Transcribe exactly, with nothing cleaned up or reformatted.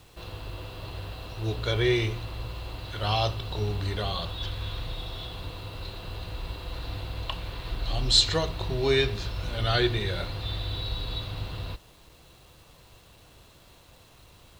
वो करे रात को भी रात। I'm struck with an idea.